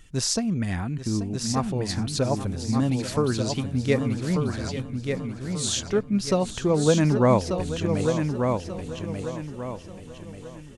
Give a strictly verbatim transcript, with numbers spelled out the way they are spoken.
The same man who muffles himself in as many furs as he can get in Greenland, strip himself to a linen robe in Jamaica.